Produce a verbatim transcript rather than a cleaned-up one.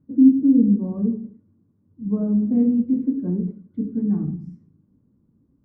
The people involved were very difficult to pronounce.